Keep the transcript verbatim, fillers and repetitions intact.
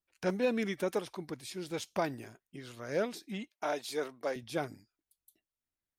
També ha militat a les competicions d'Espanya, Israel i Azerbaidjan.